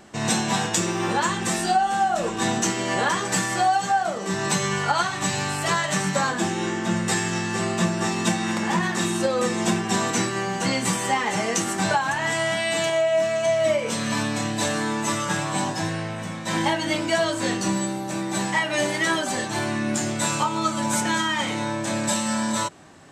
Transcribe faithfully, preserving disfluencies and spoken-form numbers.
I'm so, I'm so unsatisfied. I'm so dissatisfied. Everything goes and everything knows it all the time.